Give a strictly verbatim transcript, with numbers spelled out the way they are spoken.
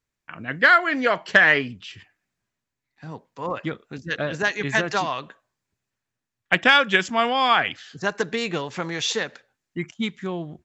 Now go in your cage. Oh boy! Your, is, that, uh, is that your is pet that dog? Your... I told you, it's my wife. Is that the beagle from your ship? You keep your